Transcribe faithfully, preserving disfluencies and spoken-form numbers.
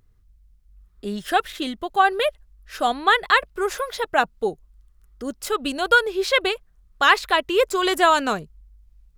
এইসব শিল্পকর্মের সম্মান আর প্রশংসা প্রাপ্য, তুচ্ছ বিনোদন হিসেবে পাশ কাটিয়ে চলে যাওয়া নয়।